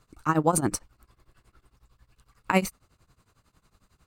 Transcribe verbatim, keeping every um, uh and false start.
I wasn't. I